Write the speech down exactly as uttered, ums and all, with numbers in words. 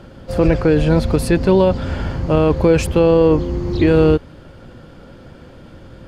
Во некое женско сетило, кое што